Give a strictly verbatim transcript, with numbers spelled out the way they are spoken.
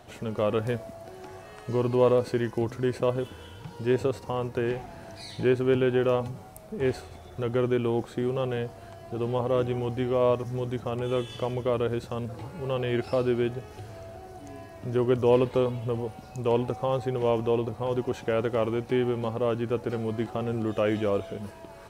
दर्शन कर रहे गुरुद्वारा श्री कोठड़ी साहिब, जिस स्थान ते जिस वेले जिहड़ा इस नगर दे लोग सी उन्होंने जो महाराज जी मोदी कार मोदी खाने का काम कर रहे सन, उन्होंने ईरखा दे विच जो कि दौलत दौलत खान सी नवाब दौलत खान, उसकी कुछ शिकायत कर दी भी महाराज जी तो तेरे मोदी खाने लुटाई जा रहे हैं।